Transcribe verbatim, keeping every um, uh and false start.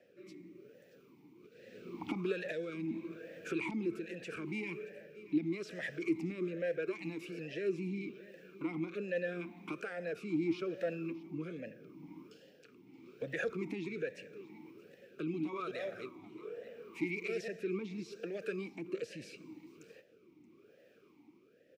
قبل الأوان في الحملة الانتخابية لم يسمح بإتمام ما بدأنا في إنجازه، رغم أننا قطعنا فيه شوطا مهما. وبحكم تجربتي المتواضعة في رئاسة المجلس الوطني التأسيسي